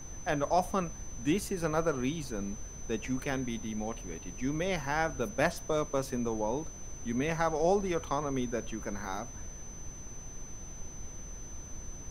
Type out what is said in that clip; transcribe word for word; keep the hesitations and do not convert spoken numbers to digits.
And often this is another reason that you can be demotivated. You may have the best purpose in the world. You may have all the autonomy that you can have,